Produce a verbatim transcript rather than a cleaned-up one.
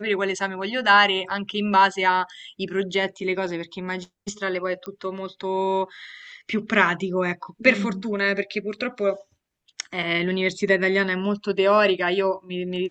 sapere quale esame voglio dare anche in base ai progetti, le cose, perché in magistrale poi è tutto molto più pratico, ecco. Per Mm. fortuna, eh, perché purtroppo eh, l'università italiana è molto teorica, io mi, mi